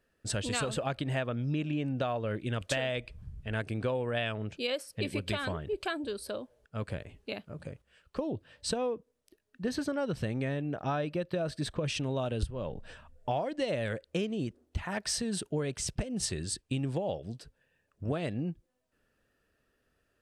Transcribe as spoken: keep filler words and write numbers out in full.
Such no. so, so I can have a million dollar in a bag True. and I can go around. Yes, and if it would you can, be fine. you can do so. Okay. Yeah. Okay. Cool. So this is another thing, and I get to ask this question a lot as well. Are there any taxes or expenses involved when